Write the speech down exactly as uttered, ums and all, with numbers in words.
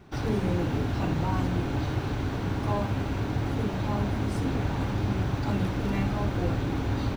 คือผ่อนบ้านก็คุณพ่อคุณเสียตอนนี้คุณแม่ก็ป่วย